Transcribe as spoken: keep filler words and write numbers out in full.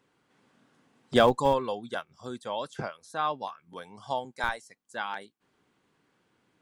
有個老人去左長沙灣永康街食齋